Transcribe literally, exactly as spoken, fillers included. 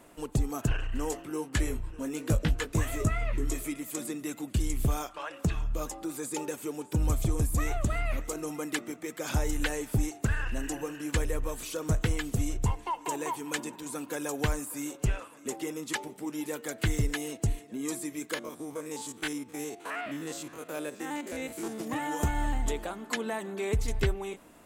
Mutima, no problem, my nigga umpateze. Don't be feel if you're in the kukiva. Back to the sender for mutuma fiance. Hapa nomba ndepepeka high life. Nangu bambi wale abafushama envy. Life manje tuzankala wansi. Lekeni njipupuri da kakeni. Niyozi bika bakuva neshu baby. Nineshi patala teka. Lekankula ngechi temwe.